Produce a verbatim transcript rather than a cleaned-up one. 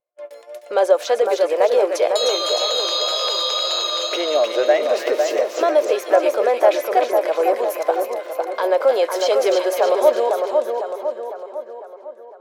Mazowsze dowierzenie na giełdzie. Pieniądze na inwestycje. Mamy w tej sprawie komentarz skarbnika województwa. A na koniec wsiądziemy do samochodu